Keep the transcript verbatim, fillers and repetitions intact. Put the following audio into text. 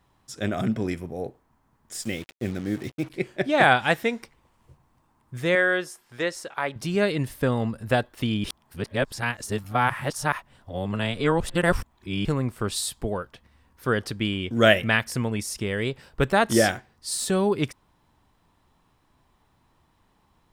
an unbelievable snake in the movie. Yeah, I think there's this idea in film that the killing for sport, for it to be right. maximally scary, but that's yeah. so ex-